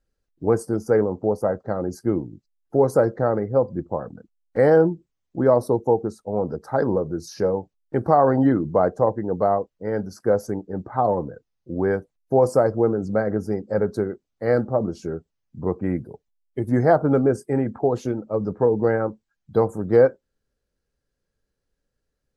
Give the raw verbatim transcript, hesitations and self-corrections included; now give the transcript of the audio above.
Winston-Salem Forsyth County Schools, Forsyth County Health Department. And we also focus on the title of this show, Empowering You, by talking about and discussing empowerment with Forsyth Women's Magazine editor and publisher, Brooke Eagle. If you happen to miss any portion of the program, don't forget